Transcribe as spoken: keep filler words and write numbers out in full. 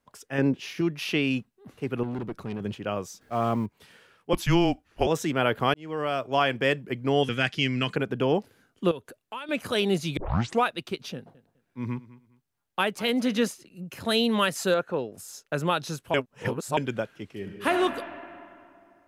and should she keep it a little bit cleaner than she does? Um, what's your policy, Matt O'Kine? You were uh, lie in bed, ignore the vacuum knocking at the door? Look, I'm a clean as you go. Just like the kitchen. Mm-hmm. I tend to just clean my circles as much as possible. When did that kick in? Hey, look,